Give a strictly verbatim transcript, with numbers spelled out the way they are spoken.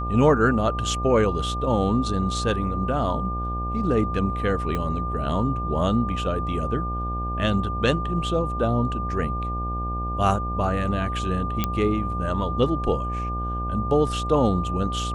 In order not to spoil the stones in setting them down, he laid them carefully on the ground, one beside the other, and bent himself down to drink. But by an accident he gave them a little push, and both stones went